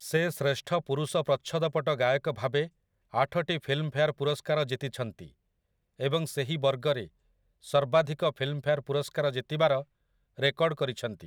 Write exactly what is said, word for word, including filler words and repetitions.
ସେ ଶ୍ରେଷ୍ଠ ପୁରୁଷ ପ୍ରଚ୍ଛଦପଟ ଗାୟକ ଭାବେ ଆଠଟି ଫିଲ୍ମଫେୟାର୍ ପୁରସ୍କାର ଜିତିଛନ୍ତି ଏବଂ ସେହି ବର୍ଗରେ ସର୍ବାଧିକ ଫିଲ୍ମଫେୟାର୍ ପୁରସ୍କାର ଜିତିବାର ରେକର୍ଡ କରିଛନ୍ତି ।